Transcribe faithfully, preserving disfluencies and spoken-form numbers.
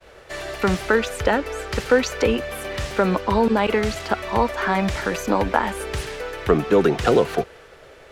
From first steps to first dates, from all-nighters to all-time personal bests. From building pillow fort.